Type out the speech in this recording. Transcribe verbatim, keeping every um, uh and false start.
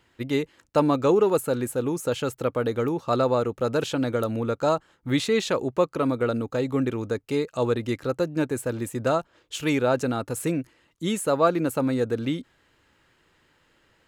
ಗೆ ತಮ್ಮ ಗೌರವ ಸಲ್ಲಿಸಲು ಸಶಸ್ತ್ರ ಪಡೆಗಳು ಹಲವಾರು ಪ್ರದರ್ಶನಗಳ ಮೂಲಕ ವಿಶೇಷ ಉಪಕ್ರಮಗಳನ್ನು ಕೈಗೊಂಡಿರುವುದಕ್ಕೆ ಅವರಿಗೆ ಕೃತಜ್ಞತೆ ಸಲ್ಲಿಸಿದ ಶ್ರೀ ರಾಜನಾಥ ಸಿಂಗ್, ಈ ಸವಾಲಿನ ಸಮಯದಲ್ಲಿ